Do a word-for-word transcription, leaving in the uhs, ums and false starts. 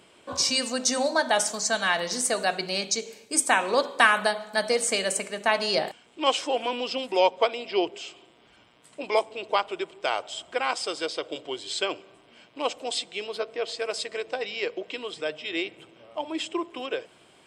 motivo de uma das funcionárias de seu gabinete estar lotada na terceira secretaria. Nós formamos um bloco, além de outros, um bloco com quatro deputados. Graças a essa composição, nós conseguimos a terceira secretaria, o que nos dá direito a uma estrutura.